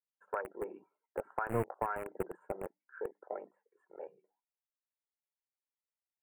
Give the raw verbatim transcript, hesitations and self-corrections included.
slightly, the final climb to the summit trig point is made.